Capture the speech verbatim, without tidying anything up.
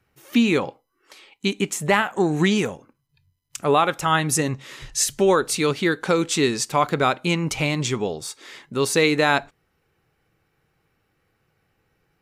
feel. It's that real. A lot of times in sports, you'll hear coaches talk about intangibles. They'll say that